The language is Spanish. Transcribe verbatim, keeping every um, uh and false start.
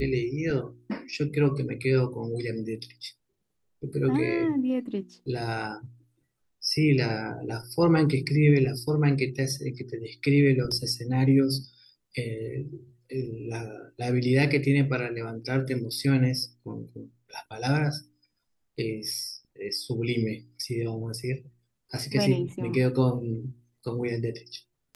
he leído, yo creo que me quedo con William Dietrich. Yo creo Ah, que Dietrich. la, sí, la, la forma en que escribe, la forma en que te hace, que te describe los escenarios, eh, el- la, la habilidad que tiene para levantarte emociones con, con las palabras es, es sublime, si debemos decir. Así que sí, me Buenísimo. quedo con, con William Dietrich.